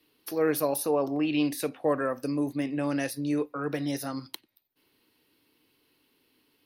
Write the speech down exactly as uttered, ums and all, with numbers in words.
Fleur is also a leading supporter of the movement known as New Urbanism.